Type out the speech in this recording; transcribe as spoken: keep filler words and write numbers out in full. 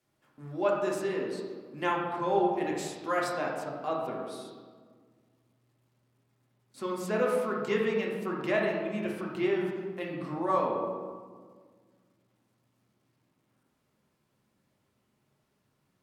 what this is. Now go and express that to others. So instead of forgiving and forgetting, we need to forgive and grow.